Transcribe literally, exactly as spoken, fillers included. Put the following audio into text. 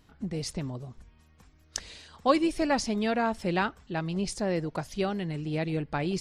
de este modo. Hoy dice la señora Celaá, la ministra de Educación, en el diario El País,